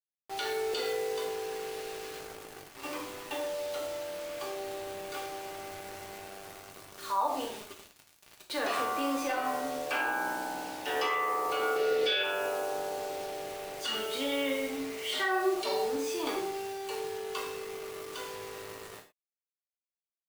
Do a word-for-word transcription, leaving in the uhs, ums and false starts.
好比这是丁香，几枝山红杏。